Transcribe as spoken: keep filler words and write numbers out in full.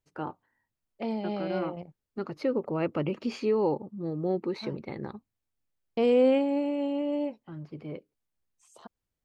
か。えええだから、えええ。なんか中国はやっぱ歴史をもう猛プッシはい。ュみたいなええ。感じで。さ